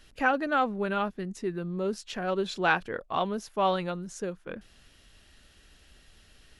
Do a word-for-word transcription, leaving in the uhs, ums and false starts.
Kalganov went off into the most childish laughter, almost falling on the sofa.